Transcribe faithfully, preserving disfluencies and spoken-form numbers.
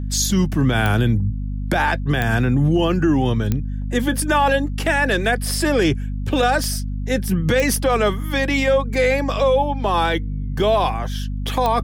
Superman and Batman and Wonder Woman. If it's not in canon, that's silly. Plus, it's based on a video game? Oh my gosh. Talk